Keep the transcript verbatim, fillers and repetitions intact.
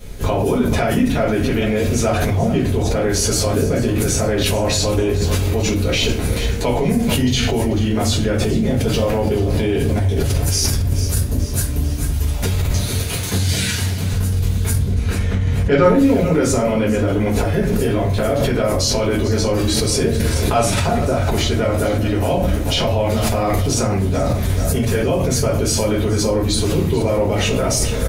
کابل تایید کرده که بین زخمی‌ها یک دختر سه ساله و یک پسر چهار ساله وجود داشته. تاکنون هیچ گروهی مسئولیت این انفجار را به عهده نگرفته است. اداره امور زنان ملل متحد اعلام کرد که در سال دو هزار و بیست و سه از هر ده کشته در درگیری‌ها چهار نفر زن بودند. این تعداد نسبت به سال دو هزار و بیست و دو دو برابر شده است.